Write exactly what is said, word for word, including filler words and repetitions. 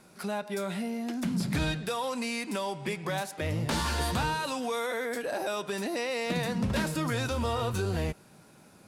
Clap your hands, good, don't need no big brass band. Smile a word, a helping hand, that's the rhythm of the land.